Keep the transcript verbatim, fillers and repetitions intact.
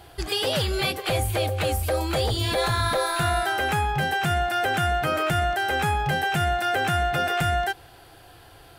मैं कैसे पीसूं मैया